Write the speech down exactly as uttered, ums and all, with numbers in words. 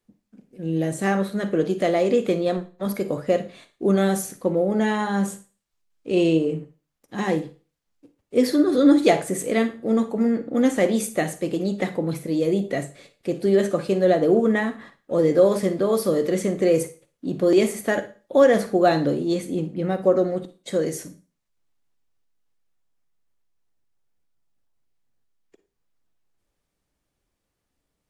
lanzábamos una pelotita al aire y teníamos que coger unas, como unas, eh, ay, es unos, unos jackses, eran unos como un- unas aristas pequeñitas como estrelladitas, que tú ibas cogiendo la de una, o de dos en dos, o de tres en tres, y podías estar horas jugando, y, es, y yo me acuerdo mucho de eso.